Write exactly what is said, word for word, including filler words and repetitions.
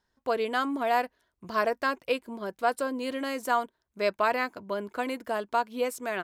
परिणाम म्हळ्यार भारतांत एक म्हत्वाचो निर्णय जावन वेपाऱ्यांक बंदखणींत घालपाक येस मेळ्ळां.